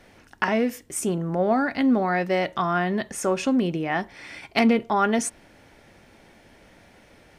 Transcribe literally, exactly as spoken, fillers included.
I've seen more and more of it on social media, and it honestly